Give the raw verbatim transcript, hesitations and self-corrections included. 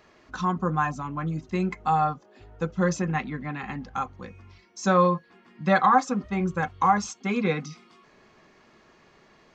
compromise on when you think of the person that you're going to end up with. So there are some things that are stated